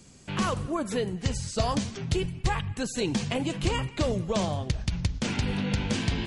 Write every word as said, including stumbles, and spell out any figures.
Outwards in this song, keep practicing and you can't go wrong.